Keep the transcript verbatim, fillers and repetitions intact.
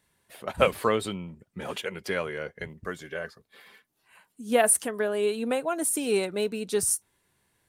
uh, frozen male genitalia in Percy Jackson. Yes, Kimberly, you may want to see it. Maybe just